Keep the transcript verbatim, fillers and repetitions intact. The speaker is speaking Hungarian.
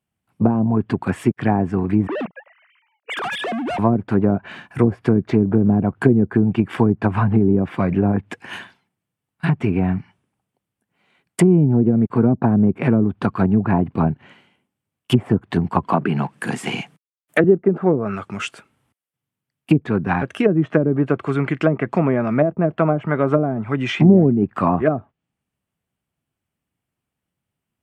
Bámultuk a szikrázó vizet, vart, hogy a rossz tölcsérből már a könyökünkig folyt a vaníliafagylalt. Hát igen. Tény, hogy amikor apámék elaludtak a nyugágyban, kiszöktünk a kabinok közé. Egyébként hol vannak most? Kicsoda? Hát ki az Istenről vitatkozunk itt, Lenke, komolyan a Mertner Tamás meg az a lány, hogy is hívják? Mónika. Ja.